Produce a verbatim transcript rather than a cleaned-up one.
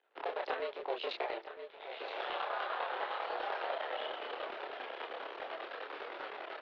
तो बचाने की कोशिश करें।